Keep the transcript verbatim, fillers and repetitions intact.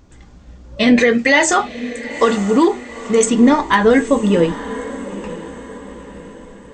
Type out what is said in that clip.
En reemplazo, Uriburu designó a Adolfo Bioy.